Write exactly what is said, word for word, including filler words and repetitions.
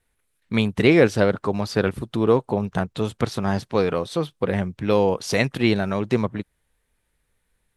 Me intriga el saber cómo será el futuro con tantos personajes poderosos. Por ejemplo, Sentry en la nueva última película